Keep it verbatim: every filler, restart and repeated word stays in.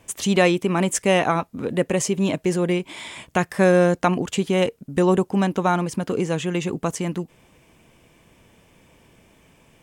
střídají ty manické a depresivní epizody, tak tam určitě bylo dokumentováno, my jsme to i zažili, že u pacientů